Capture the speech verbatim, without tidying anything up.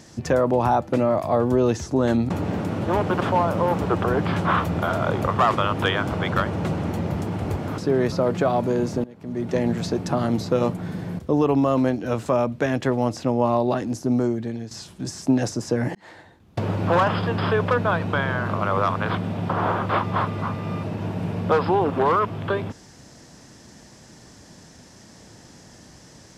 Terrible happen are, are really slim. You want me to fly over the bridge? Uh, around and under, yeah, that'd be great. Serious our job is, and it can be dangerous at times, so a little moment of uh, banter once in a while lightens the mood, and it's, it's necessary. Weston Super Nightmare. I know what that one is. Those little worm things.